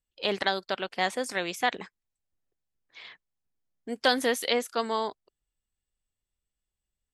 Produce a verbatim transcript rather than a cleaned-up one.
el traductor lo que hace es revisarla. Entonces es como